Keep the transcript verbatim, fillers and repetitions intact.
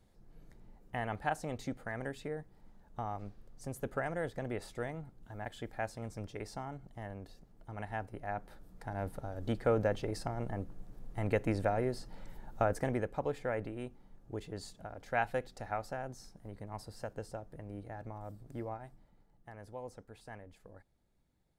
And I'm passing in two parameters here. Um, since the parameter is going to be a string, I'm actually passing in some JSON, and I'm going to have the app kind of uh, decode that JSON and, and get these values. Uh, it's going to be the publisher I D, which is uh, trafficked to house ads, and you can also set this up in the AdMob U I, and as well as a percentage for